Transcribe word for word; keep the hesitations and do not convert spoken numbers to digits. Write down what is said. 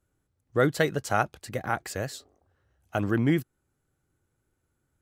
Rotate the tap to get access and remove